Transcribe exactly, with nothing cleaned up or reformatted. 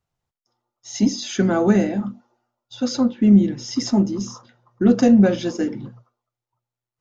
six chemin Weher, soixante-huit mille six cent dix Lautenbachzell